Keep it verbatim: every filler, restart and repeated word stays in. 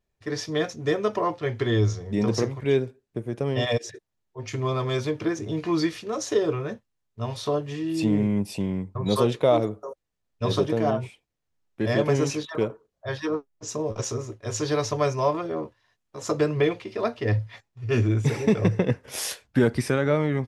Crescimento dentro da própria empresa. Dentro Então, da você própria empresa, perfeitamente. é, você continua na mesma empresa, inclusive financeiro, né? Não só de, Sim, sim. não Não só só de de cargo. posição, não só de cargo. Exatamente. É, mas essa Perfeitamente, gera- cara. a geração, essa, essa geração mais nova, eu tá sabendo bem o que que ela quer. Isso é legal. Pior que isso é legal mesmo.